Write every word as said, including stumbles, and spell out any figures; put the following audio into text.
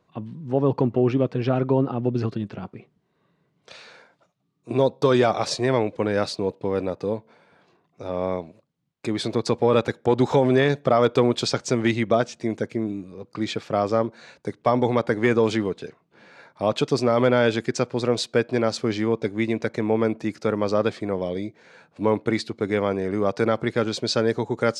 a vo veľkom používa ten žargón a vôbec ho to netrápi? No to ja asi nemám úplne jasnú odpoveď na to. Keby som to chcel povedať tak poduchovne, práve tomu, čo sa chcem vyhýbať, tým takým klíše frázam, tak Pán Boh ma tak viedol v živote. Ale čo to znamená, je, že keď sa pozriem spätne na svoj život, tak vidím také momenty, ktoré ma zadefinovali v mojom prístupe k evanjeliu. A to je napríklad, že sme sa niekoľkokrát